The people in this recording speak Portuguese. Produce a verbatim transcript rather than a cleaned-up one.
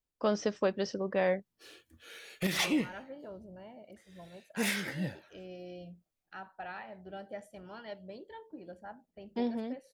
quando você foi pra esse lugar? É maravilhoso, né? Esses momentos. Aqui, eh, a praia, durante a semana, é bem tranquila, sabe? Tem poucas Uhum. pessoas.